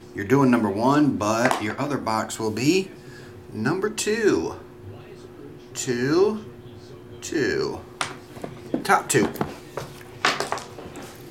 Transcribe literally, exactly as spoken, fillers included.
You're doing number one, but your other box will be number two. Two, two. Top two.